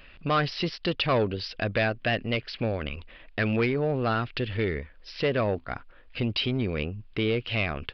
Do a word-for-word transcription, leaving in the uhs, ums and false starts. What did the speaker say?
My sister told us about that next morning, and we all laughed at her," said Olga, continuing the account.